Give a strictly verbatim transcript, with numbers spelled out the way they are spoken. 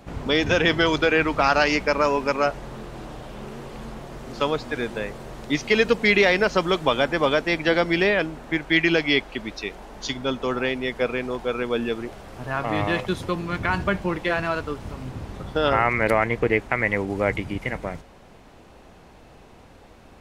मैं इधर है मैं उधर है, रुक आ रहा, ये कर रहा वो कर रहा, समझते रहता है। इसके लिए तो पीडी आई ना, सब लोग भगाते भगाते एक जगह मिले, फिर पीडी लगी एक के पीछे, सिग्नल तोड़ रहे हैं, ये कर रहे हैं, वो कर रहे हैं, बलजबरी। अरे आप ये जस्ट उसको मैं कान पट फोड़ के आने वाला था उसको। हाँ मैं रोनी को देखा मैंने, वो बुगाटी की थी ना पास।